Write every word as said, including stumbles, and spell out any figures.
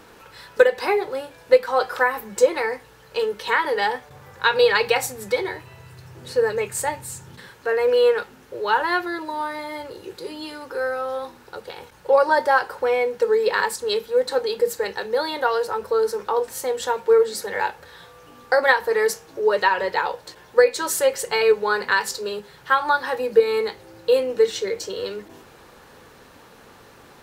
But apparently, they call it craft dinner in Canada. I mean, I guess it's dinner, so that makes sense. But I mean, whatever, Lauren, you do you, girl. Okay. Orla dot Quinn three asked me, if you were told that you could spend a million dollars on clothes from all the same shop, where would you spend it at? Urban Outfitters, without a doubt. Rachel six A one asked me, how long have you been in the cheer team?